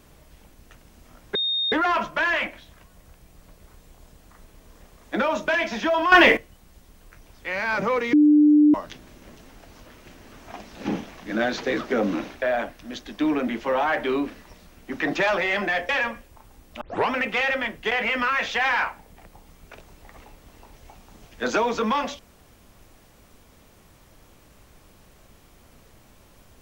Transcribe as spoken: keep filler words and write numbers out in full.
He robs banks. And those banks is your money. Yeah, and who do you for? The United States government. Uh, Mister Doolin, before I do, you can tell him that get him. I'm coming to get him, and get him I shall. There's those amongst you